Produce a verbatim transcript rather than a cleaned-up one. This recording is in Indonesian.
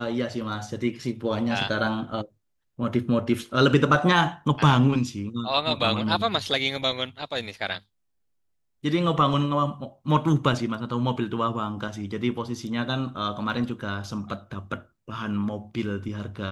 Eh, iya sih Mas. Jadi kesibukannya Ah, sekarang eh, modif-modif, eh, lebih tepatnya ah. ngebangun sih, nge- Oh, ngebangun ngebangun apa mobil. Mas? Lagi ngebangun apa ini sekarang? Jadi ngebangun nge- Motuba sih Mas, atau mobil tua bangka sih. Jadi posisinya kan eh, kemarin juga sempat dapat bahan mobil di harga